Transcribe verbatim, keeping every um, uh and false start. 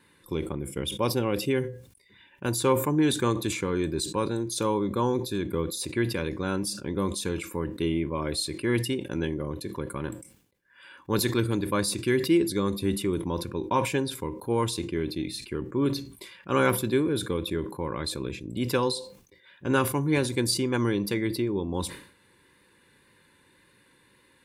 click on the first button right here. And so from here, it's going to show you this button. So we're going to go to security at a glance. I'm going to search for device security and then going to click on it. Once you click on device security, it's going to hit you with multiple options for core, security, secure boot. And all you have to do is go to your core isolation details. And now from here, as you can see, memory integrity will most